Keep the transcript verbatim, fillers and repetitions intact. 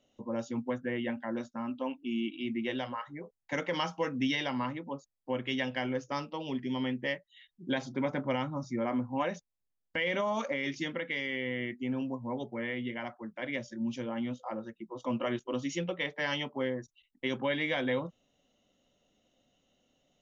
colaboración pues de Giancarlo Stanton y, y D J Lamagio. Creo que más por D J Lamagio, pues porque Giancarlo Stanton últimamente, las últimas temporadas no han sido las mejores, pero él siempre que tiene un buen juego puede llegar a aportar y hacer muchos daños a los equipos contrarios. Pero sí siento que este año pues ellos pueden llegar lejos.